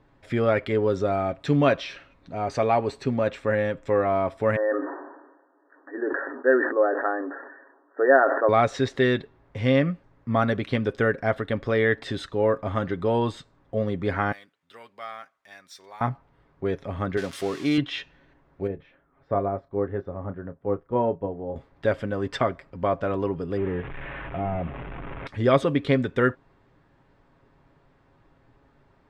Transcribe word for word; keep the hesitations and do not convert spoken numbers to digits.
feel like it was uh, too much. Uh, Salah was too much for him. For uh, for him, he looked very slow at times. So yeah, Salah assisted him. Mane became the third African player to score one hundred goals, only behind Drogba and Salah, with one hundred four each, which Salah scored his one hundred fourth goal, but we'll definitely talk about that a little bit later. Um, he also became the third